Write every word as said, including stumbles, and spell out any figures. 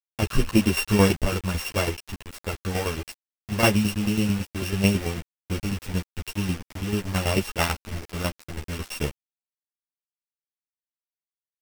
I quickly destroyed part of my sledge to fix the doors, and by these means was enabled, with infinite fatigue, to move my ice raft in the direction of the ship.